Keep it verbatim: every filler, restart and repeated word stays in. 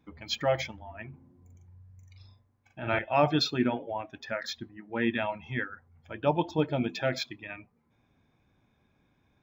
to a construction line. And I obviously don't want the text to be way down here. If I double click on the text again,